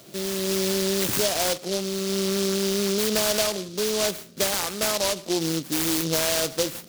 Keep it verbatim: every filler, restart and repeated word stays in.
أنشأكم من الأرض واستعمركم فيها